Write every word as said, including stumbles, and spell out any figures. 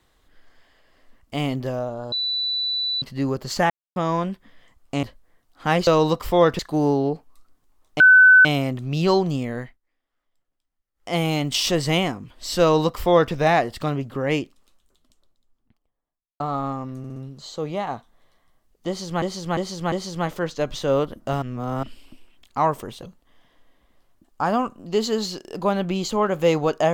and uh, to do with the saxophone and high. So look forward to school and, and Mjolnir and Shazam. So look forward to that. It's going to be great. Um. So yeah, this is my this is my this is my this is my first episode. Um. Uh, our first episode. I don't. This is going to be sort of a whatever.